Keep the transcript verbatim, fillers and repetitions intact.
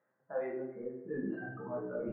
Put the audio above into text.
sabiendo que es el, como la